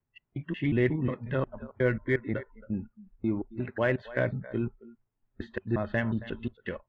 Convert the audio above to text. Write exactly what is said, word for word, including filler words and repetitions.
She later appeared in the while studying film. The same teacher.